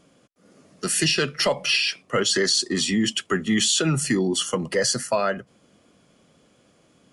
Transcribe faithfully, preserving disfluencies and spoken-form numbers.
The Fischer-Tropsch process is used to produce synfuels from gasified